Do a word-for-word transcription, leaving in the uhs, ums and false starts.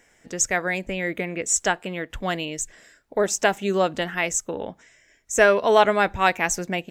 discover anything, or you're going to get stuck in your twenties or stuff you loved in high school. So a lot of my podcast was making